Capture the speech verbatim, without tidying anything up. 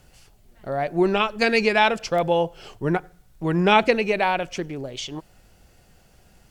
All right? We're not going to get out of trouble. We're not, we're not going to get out of tribulation.